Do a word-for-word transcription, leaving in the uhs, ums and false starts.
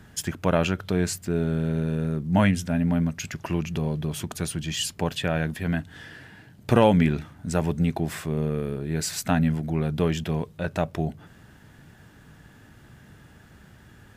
z tych porażek to jest e, moim zdaniem, moim odczuciu klucz do, do sukcesu gdzieś w sporcie, a jak wiemy, promil zawodników e, jest w stanie w ogóle dojść do etapu